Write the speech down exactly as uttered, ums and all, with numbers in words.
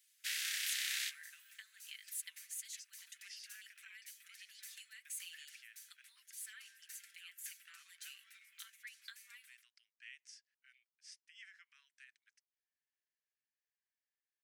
Elegance and precision with the twenty twenty-five Infiniti Q X eighty. A bold design meets advanced technology, offering unrivaled... Bij dat ontbijt een stevige maaltijd met